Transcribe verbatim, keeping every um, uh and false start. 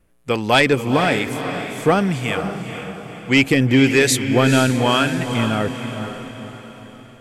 the light of life from Him. We can do this one-on-one in our